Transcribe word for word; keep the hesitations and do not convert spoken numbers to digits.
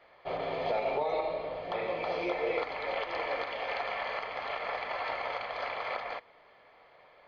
San Juan veintisiete.